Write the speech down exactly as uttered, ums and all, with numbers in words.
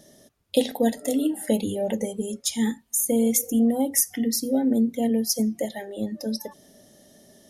El cuartel inferior derecha se destinó exclusivamente a los enterramientos de plata.